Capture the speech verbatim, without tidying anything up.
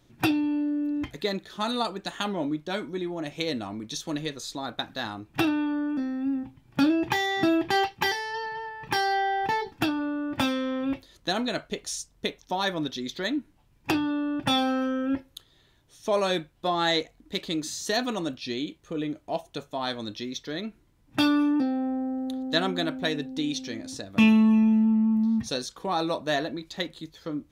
Again, kind of like with the hammer on, we don't really want to hear none. We just want to hear the slide back down. Then I'm going to pick, pick five on the G string, followed by picking seven on the G, pulling off to five on the G string. Then I'm going to play the D string at seven. So there's quite a lot there. Let me take you through,